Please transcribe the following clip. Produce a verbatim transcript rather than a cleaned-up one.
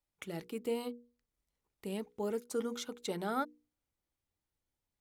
म्हटल्यार कितें? तें परत चलूंक शकचें ना?